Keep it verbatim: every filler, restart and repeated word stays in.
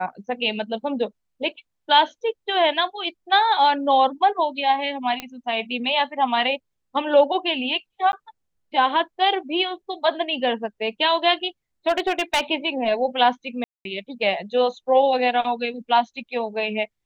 सके, मतलब समझो। लेकिन प्लास्टिक जो है ना वो इतना नॉर्मल हो गया है हमारी सोसाइटी में, या फिर हमारे हम लोगों के लिए, कि हम चाह कर भी उसको बंद नहीं कर सकते। क्या हो गया कि छोटे छोटे पैकेजिंग है वो प्लास्टिक में है, ठीक है, जो स्ट्रॉ वगैरह हो गए वो प्लास्टिक के हो गए हैं।